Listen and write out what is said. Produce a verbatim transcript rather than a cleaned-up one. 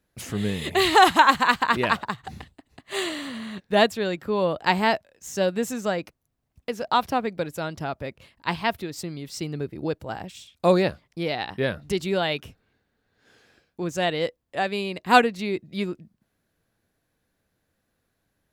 for me. Yeah. That's really cool. I have so this is like it's off topic, but it's on topic. I have to assume you've seen the movie Whiplash. Oh yeah. Yeah. Yeah. Did you like was that it? I mean, how did you you